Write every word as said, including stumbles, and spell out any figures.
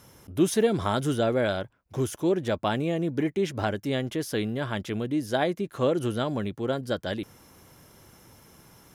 दुसऱ्या म्हाझुजा वेळार, घुसखोर जपानी आनी ब्रिटीश भारतीयांचें सैन्य हांचेमदीं जायतीं खर झुजां मणिपुरांत जातालीं.